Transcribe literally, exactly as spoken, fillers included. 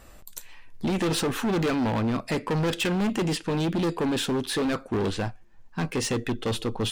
L'idrosolfuro di ammonio è commercialmente disponibile come soluzione acquosa, anche se è piuttosto costoso.